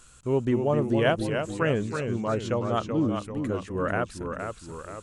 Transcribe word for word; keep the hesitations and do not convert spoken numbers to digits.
who will be one of the absent friends whom I shall not lose because you are absent.